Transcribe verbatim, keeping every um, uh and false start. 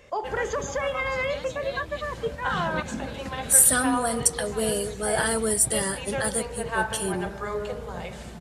Ho preso sei nella verifica di matematica! Some went away while I was there and other people came.